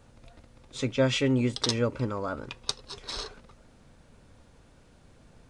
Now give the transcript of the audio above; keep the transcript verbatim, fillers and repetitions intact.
Suggestion, use digital pin eleven.